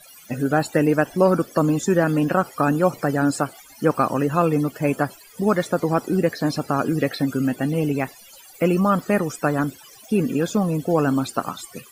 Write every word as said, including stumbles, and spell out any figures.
Ne hyvästelivät lohduttomin sydämin rakkaan johtajansa, joka oli hallinnut heitä vuodesta tuhatyhdeksänsataayhdeksänkymmentäneljä, eli maan perustajan Kim Il-sungin kuolemasta asti.